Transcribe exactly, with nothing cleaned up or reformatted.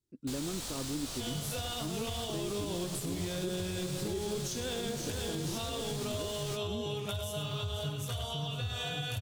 लेमन साबुन صحرا رو توی کوچه هورا رو نزن ساله